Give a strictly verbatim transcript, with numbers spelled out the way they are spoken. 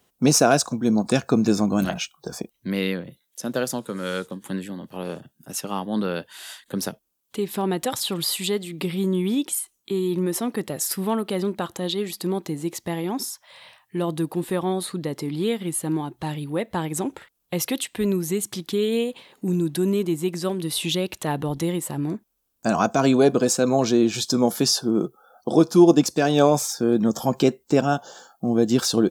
Mais ça reste complémentaire comme des engrenages, ouais. Tout à fait. Mais ouais, c'est intéressant comme, euh, comme point de vue, on en parle assez rarement de, comme ça. T'es formateur sur le sujet du Green U X et il me semble que t'as souvent l'occasion de partager justement tes expériences lors de conférences ou d'ateliers, récemment à Paris Web par exemple. Est-ce que tu peux nous expliquer ou nous donner des exemples de sujets que t'as abordés récemment ? Alors à Paris Web récemment, j'ai justement fait ce retour d'expérience, euh, notre enquête terrain, on va dire sur le